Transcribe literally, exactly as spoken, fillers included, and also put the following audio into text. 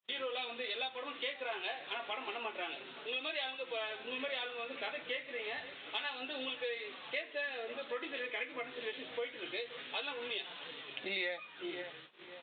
ஹீரோலாம் வந்து எல்லா படமும் கேட்குறாங்க, ஆனால் படம் பண்ண மாட்டாங்க. உங்கள் மாதிரி ஆளுங்க உங்கள் மாதிரி ஆளுங்க வந்து கதை கேட்குறீங்க, ஆனால் வந்து உங்களுக்கு கேட்ட வந்து ப்ரொடியூசர் கிடைக்க மாட்டேன்னு சொல்லி போயிட்டு இருக்கு. அதெல்லாம் உண்மையா இல்லையே?